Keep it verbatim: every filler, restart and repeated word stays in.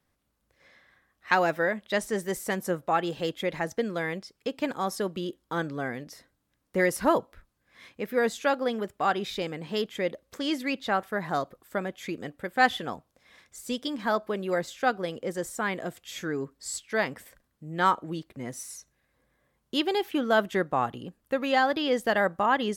However, just as this sense of body hatred has been learned, it can also be unlearned. There is hope. If you are struggling with body shame and hatred, please reach out for help from a treatment professional. Seeking help when you are struggling is a sign of true strength, not weakness. Even if you loved your body, the reality is that our bodies